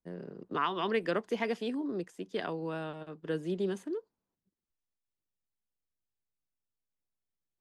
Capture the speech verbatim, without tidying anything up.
آه، مع عمرك جربتي حاجة فيهم مكسيكي أو آه، برازيلي مثلا؟